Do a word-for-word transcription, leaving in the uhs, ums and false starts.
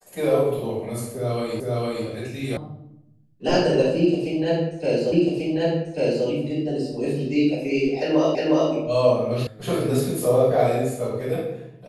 كتير قوي بتروح وناس كتير قوي كتير قوي قالت لي. لا ده ده في كافيه هناك ظريف، في كافيه هناك ظريف جدا اسمه افري داي كافيه، حلو قوي حلو قوي. اه انا بش- بشوف الناس متصوره فيه على انستا وكده.